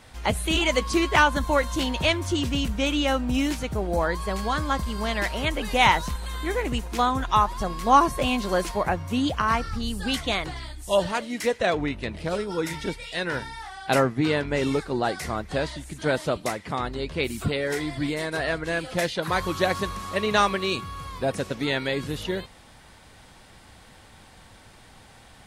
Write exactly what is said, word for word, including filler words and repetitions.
A seat at the two thousand fourteen M T V Video Music Awards, and one lucky winner and a guest. You're going to be flown off to Los Angeles for a V I P weekend. Oh, how do you get that weekend, Kelly? Well, you just enter at our V M A Lookalike contest. You can dress up like Kanye, Katy Perry, Rihanna, Eminem, Kesha, Michael Jackson, any nominee that's at the V M As this year.